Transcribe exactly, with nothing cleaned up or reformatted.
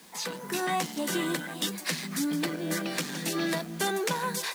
친구의 얘기 음, 나쁜 맘